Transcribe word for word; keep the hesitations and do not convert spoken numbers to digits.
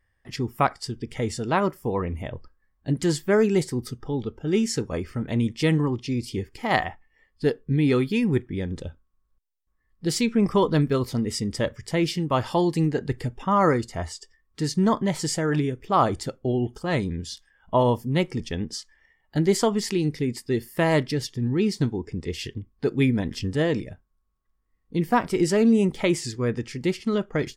actual facts of the case allowed for in Hill, and does very little to pull the police away from any general duty of care that me or you would be under. The Supreme Court then built on this interpretation by holding that the Caparo test does not necessarily apply to all claims of negligence, and this obviously includes the fair, just and reasonable condition that we mentioned earlier. In fact, it is only in cases where the traditional approach